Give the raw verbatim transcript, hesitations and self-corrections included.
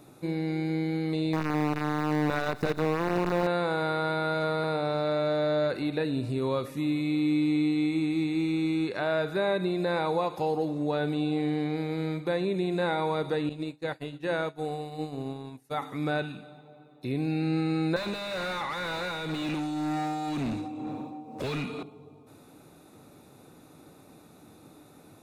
مما تدعونا إليه وفي آذاننا وقر ومن بيننا وبينك حجاب فاعمل إننا عاملون. قل